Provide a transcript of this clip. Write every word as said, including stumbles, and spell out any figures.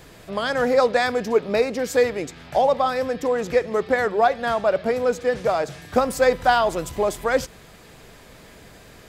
Minor hail damage with major savings. All of our inventory is getting repaired right now by the Painless Dent guys. Come save thousands plus fresh